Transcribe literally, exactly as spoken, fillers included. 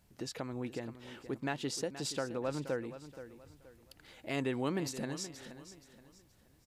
this coming weekend, with matches set to start at eleven thirty. And in women's tennis,